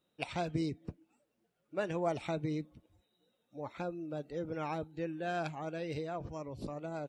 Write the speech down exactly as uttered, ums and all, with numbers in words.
الحبيب. من هو الحبيب؟ محمد ابن عبد الله عليه أفضل الصلاة